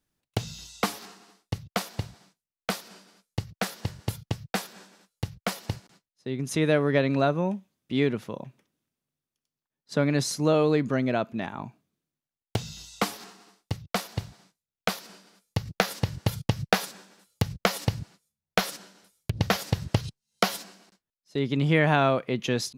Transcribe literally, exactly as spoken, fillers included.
So you can see that we're getting level. Beautiful. So I'm going to slowly bring it up now. So you can hear how it just